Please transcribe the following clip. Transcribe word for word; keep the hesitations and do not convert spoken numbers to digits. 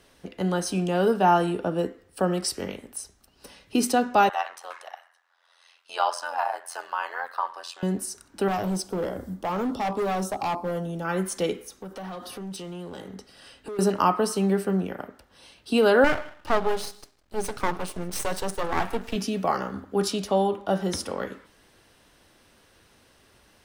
unless you know the value of it from experience. He stuck by that until death. He also had some minor accomplishments throughout his career. Barnum popularized the opera in the United States with the help from Jenny Lind, who was an opera singer from Europe. He later published his accomplishments, such as The Life of P T Barnum, which he told of his story.